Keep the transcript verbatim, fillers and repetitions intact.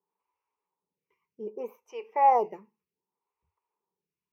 الاستفادة.